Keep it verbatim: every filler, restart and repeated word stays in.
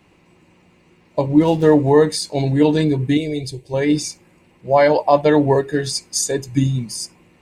A welder works on welding a beam into place while other workers set beams.